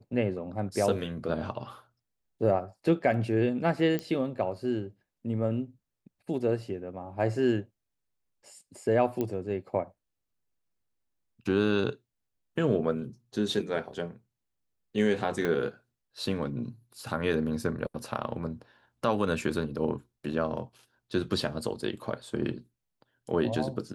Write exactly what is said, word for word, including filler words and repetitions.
内容和标题，声明不太好。对啊，就感觉那些新闻稿是你们负责写的吗？还是谁要负责这一块？觉得，因为我们就是现在好像，因为他这个新闻行业的名声比较差，我们大部分的学生也都比较就是不想要走这一块，所以我也就是不哦，知